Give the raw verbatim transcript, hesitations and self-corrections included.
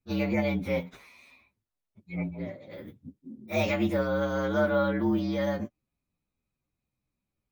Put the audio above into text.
Sì, ovviamente eh, capito, loro lui, ehm